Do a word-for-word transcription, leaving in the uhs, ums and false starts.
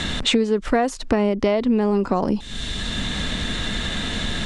She was oppressed by a dead melancholy.